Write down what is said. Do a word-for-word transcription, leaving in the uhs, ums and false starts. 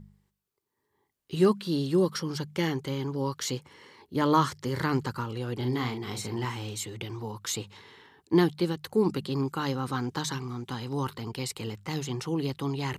Joki juoksunsa käänteen vuoksi ja Lahti rantakallioiden näennäisen läheisyyden vuoksi näyttivät kumpikin kaivavan Tasangon tai vuorten keskelle täysin suljetun järven.